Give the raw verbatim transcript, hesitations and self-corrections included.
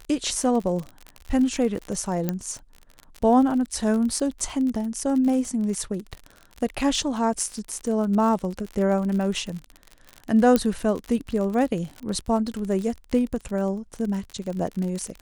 Each syllable penetrated the silence, borne on a tone so tender and so amazingly sweet that casual hearts stood still and marvelled at their own emotion, and those who felt deeply already responded with a yet deeper thrill to the magic of that music.